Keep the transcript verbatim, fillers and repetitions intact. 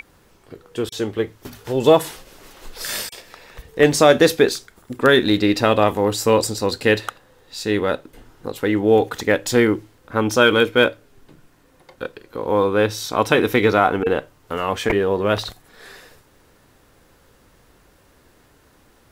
It just simply pulls off. Inside, this bit's greatly detailed, I've always thought since I was a kid. See where, that's where you walk to get to Han Solo's bit. Got all of this. I'll take the figures out in a minute and I'll show you all the rest.